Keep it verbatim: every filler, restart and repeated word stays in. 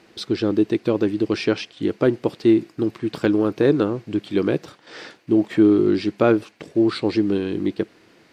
parce que j'ai un détecteur d'avis de recherche qui n'a pas une portée non plus très lointaine, hein, deux kilomètres. Donc euh, j'ai pas trop changé mes, mes capacités.